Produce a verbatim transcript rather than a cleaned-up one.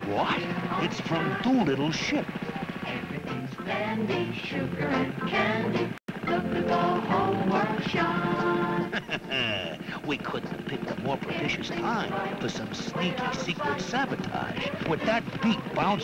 What? It's from Doolittle's ship. Everything's dandy, sugar and candy. Look at the homework shop. We couldn't have picked a more propitious time for some sneaky secret sabotage with that beak bouncing.